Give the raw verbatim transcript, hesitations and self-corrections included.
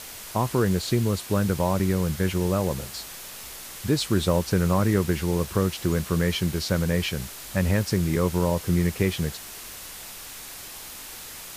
offering a seamless blend of audio and visual elements. This results in an audiovisual approach to information dissemination, enhancing the overall communication experience.